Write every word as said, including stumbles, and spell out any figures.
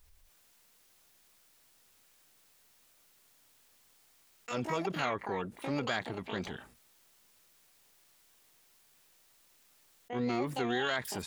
Unplug the power cord from the back of the printer. Remove the rear access